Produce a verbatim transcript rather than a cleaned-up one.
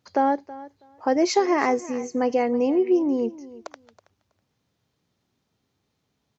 داد. پادشاه عزیز مگر نمی بینید؟